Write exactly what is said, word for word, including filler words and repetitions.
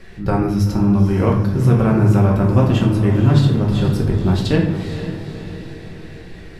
Dane ze stanu Nowy Jork zebrane za lata dwa tysiące jedenaście do dwa tysiące piętnaście